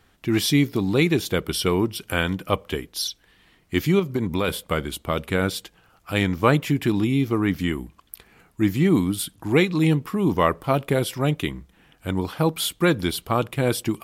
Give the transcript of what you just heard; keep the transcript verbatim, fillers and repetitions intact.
to receive the latest episodes and updates. If you have been blessed by this podcast, I invite you to leave a review. Reviews greatly improve our podcast ranking and will help spread this podcast to